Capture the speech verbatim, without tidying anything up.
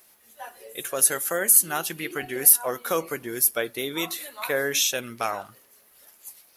It was her first not to be produced or co-produced by David Kershenbaum.